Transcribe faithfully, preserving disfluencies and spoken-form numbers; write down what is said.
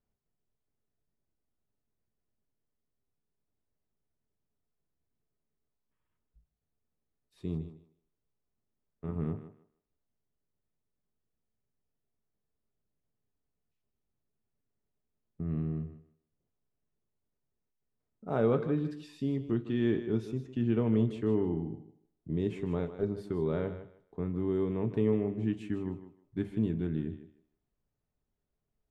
Sim. Uhum. Hum. Ah, eu acredito que sim, porque eu sinto que geralmente eu mexo mais no celular quando eu não tenho um objetivo definido ali.